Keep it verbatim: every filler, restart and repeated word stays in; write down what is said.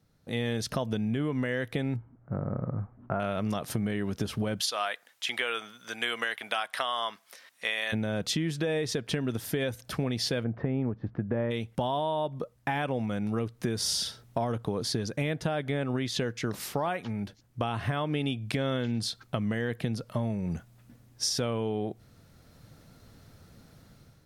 and it's called The New American. Uh, I'm not familiar with this website. But you can go to the new american dot com. And uh, Tuesday, September the fifth, twenty seventeen, which is today, Bob Adelman wrote this article. It says, anti-gun researcher frightened by how many guns Americans own. So